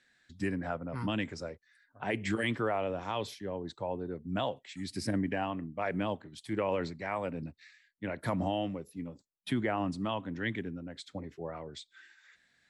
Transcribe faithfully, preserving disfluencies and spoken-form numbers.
didn't have enough mm. money because I, I drank her out of the house. She always called it a milk. She used to send me down and buy milk. It was two dollars a gallon. And, you know, I'd come home with, you know, two gallons of milk and drink it in the next twenty-four hours.